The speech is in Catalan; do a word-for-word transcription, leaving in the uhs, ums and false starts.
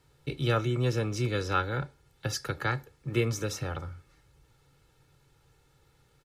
Hi ha línies en ziga-zaga, escacat, dents de serra.